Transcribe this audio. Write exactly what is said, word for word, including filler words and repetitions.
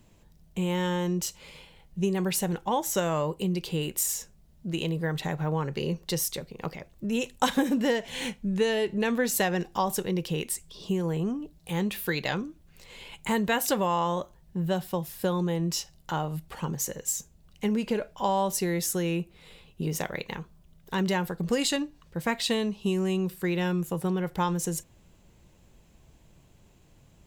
And the number seven also indicates the Enneagram type I want to be. Just joking. Okay. The, the, the number seven also indicates healing and freedom. And best of all, the fulfillment of promises. And we could all seriously use that right now. I'm down for completion, perfection, healing, freedom, fulfillment of promises.